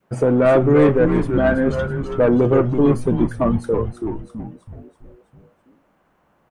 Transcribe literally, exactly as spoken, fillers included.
as a library that is managed by Liverpool City Council.